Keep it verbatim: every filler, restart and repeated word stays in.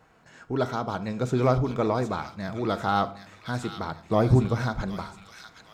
หุ้นราคาบาทหนึ่งก็ซื้อร้อยหุ้นก็ร้อยบาทเนี่ยหุ้นราคาห้าสิบบาทร้อยหุ้นก็ห้าพันบาท